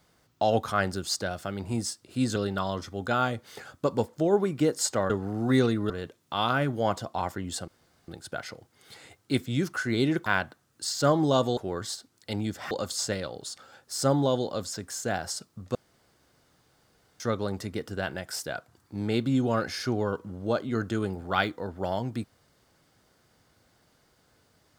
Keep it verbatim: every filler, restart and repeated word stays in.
all kinds of stuff. I mean, he's he's a really knowledgeable guy. But before we get started, really, really, I want to offer you something special. If you've created at some level of course and you've had of sales, some level of success, but struggling to get to that next step, maybe you aren't sure what you're doing right or wrong.